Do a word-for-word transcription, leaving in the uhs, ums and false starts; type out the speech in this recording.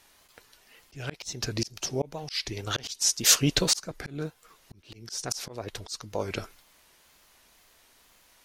Direkt hinter diesem Torbau stehen rechts die Friedhofskapelle und links das Verwaltungsgebäude.